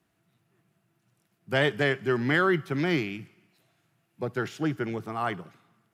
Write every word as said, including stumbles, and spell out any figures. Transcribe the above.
They, they, they're married to me, but they're sleeping with an idol.